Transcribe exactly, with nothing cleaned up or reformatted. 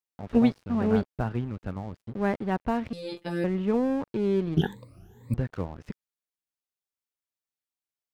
En France, oui, il y en oui. a à Paris notamment aussi. Ouais, il y a Paris, euh, Lyon et Lille. D'accord. C'est